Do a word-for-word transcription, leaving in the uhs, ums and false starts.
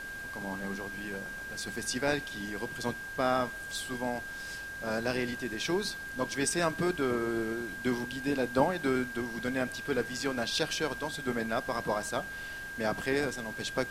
comment on est aujourd'hui à ce festival, qui ne représente pas souvent euh, la réalité des choses. Donc je vais essayer un peu de, de vous guider là-dedans et de, de vous donner un petit peu la vision d'un chercheur dans ce domaine-là par rapport à ça. Mais après, ça n'empêche pas